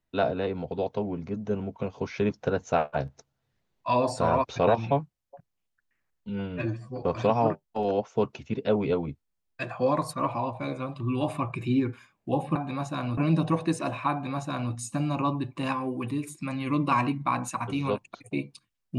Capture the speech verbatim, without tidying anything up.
لا، الاقي الموضوع طول جدا، ممكن اخش لي في ثلاث ساعات. اه الصراحة يعني فبصراحة امم الف- الحوار فبصراحة هو وفر كتير قوي قوي. الحوار الصراحة اه فعلا زي ما انت بتقول وفر كتير. وفر حد مثلا ان انت تروح تسأل حد مثلا وتستنى الرد بتاعه ولسه من يرد عليك بعد ساعتين ولا مش بالظبط. عارف ايه.